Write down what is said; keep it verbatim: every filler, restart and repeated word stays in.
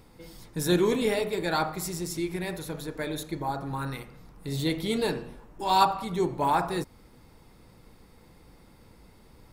ज़रूरी है कि अगर आप किसी से सीख रहे हैं तो सबसे पहले उसकी बात माने, यकीनन वो आपकी जो बात है